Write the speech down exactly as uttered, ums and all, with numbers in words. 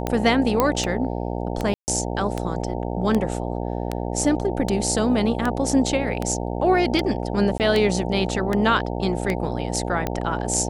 For them, the orchard, a place elf-haunted, wonderful, simply produced so many apples and cherries. Or it didn't, when the failures of nature were not infrequently ascribed to us.